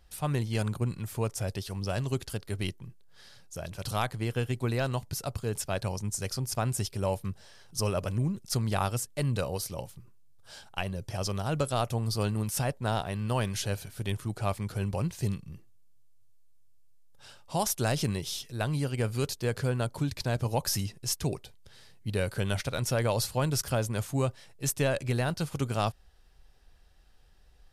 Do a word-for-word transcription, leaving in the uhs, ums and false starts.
familiären Gründen vorzeitig um seinen Rücktritt gebeten. Sein Vertrag wäre regulär noch bis April zweitausendsechsundzwanzig gelaufen, soll aber nun zum Jahresende auslaufen. Eine Personalberatung soll nun zeitnah einen neuen Chef für den Flughafen Köln-Bonn finden. Horst Leichenich, langjähriger Wirt der Kölner Kultkneipe Roxy, ist tot. Wie der Kölner Stadtanzeiger aus Freundeskreisen erfuhr, ist der gelernte Fotograf